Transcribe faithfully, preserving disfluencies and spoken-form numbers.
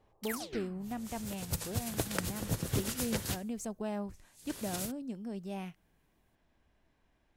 bốn triệu năm trăm ngàn bữa ăn hàng năm, chỉ riêng ở New South Wales giúp đỡ những người già.